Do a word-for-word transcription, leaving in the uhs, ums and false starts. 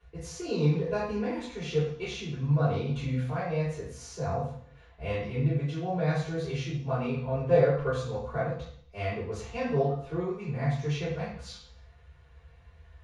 It seemed that the mastership issued money to finance itself, and individual masters issued money on their personal credit, and it was handled through the mastership banks.